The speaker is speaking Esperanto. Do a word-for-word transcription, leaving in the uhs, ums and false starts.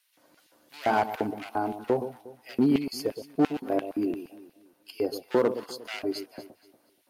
La komandanto eniris apud la ili, kies pordo staris terne.